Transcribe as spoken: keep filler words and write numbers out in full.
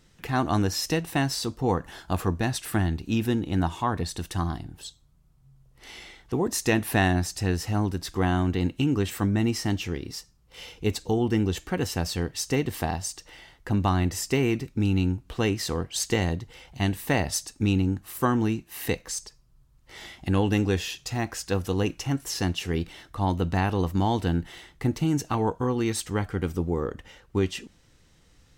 count on the steadfast support of her best friend even in the hardest of times. The word steadfast has held its ground in English for many centuries. Its Old English predecessor, stedfast, combined stede, meaning place or stead, and fest, meaning firmly fixed. An Old English text of the late tenth century, called the Battle of Maldon, contains our earliest record of the word, which